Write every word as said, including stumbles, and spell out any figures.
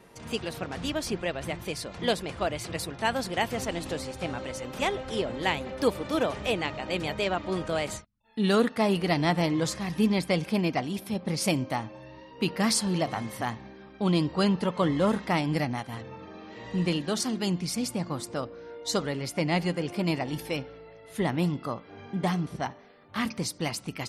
Ciclos formativos y pruebas de acceso. Los mejores resultados gracias a nuestro sistema presencial y online. Tu futuro en academia teva punto es. Lorca y Granada en los jardines del Generalife presenta Picasso y la danza. Un encuentro con Lorca en Granada. Del dos al veintiséis de agosto, sobre el escenario del Generalife, flamenco, danza, artes plásticas